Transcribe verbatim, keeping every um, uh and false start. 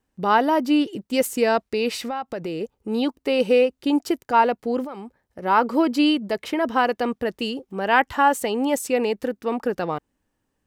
बालाजी इत्यस्य पेश्वा पदे नियुक्तेः किञ्चित्कालपूर्वं, राघोजी दक्षिणभारतं प्रति मराठा सैन्यस्य नेतृत्वं कृतवान्।